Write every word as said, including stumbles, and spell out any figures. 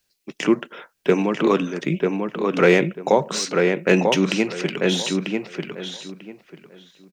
include Dermot O'Leary, Dermot O'Leary, Brian Cox, Brian and Julian Fellows. And Julian Fellows.